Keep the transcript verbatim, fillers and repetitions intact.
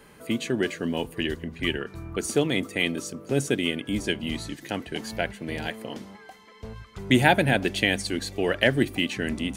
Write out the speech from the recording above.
feature-rich remote for your computer, but still maintain the simplicity and ease of use you've come to expect from the iPhone. We haven't had the chance to explore every feature in detail